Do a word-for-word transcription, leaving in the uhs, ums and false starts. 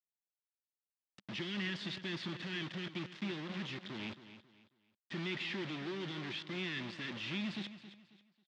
John has to spend some time talking theologically to make sure the world understands that Jesus